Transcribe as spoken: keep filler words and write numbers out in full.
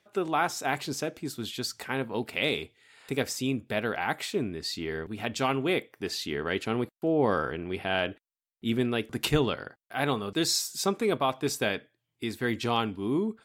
The last action set piece was just kind of okay. I think I've seen better action this year. We had John Wick this year, right? John Wick four, and we had even like The Killer. I don't know. There's something about this that is very John Woo,